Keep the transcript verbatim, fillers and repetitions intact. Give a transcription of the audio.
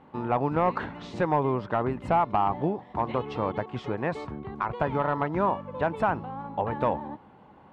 Lagunok, ze moduz gabiltza, ba gu ondotxo dakizuenez, harta joarra baino, jantzan, hobeto.